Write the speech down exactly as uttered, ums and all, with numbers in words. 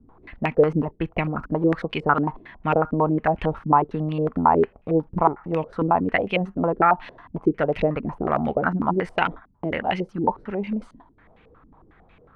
näköisille pitkän matkan juoksukisalle, maratoni tai Tough Vikingi tai ultrajuoksu tai mitä ikinä sitten olikaan. Sitten oli trendikästä olla mukana semmoisissa erilaisissa juoksuryhmissä.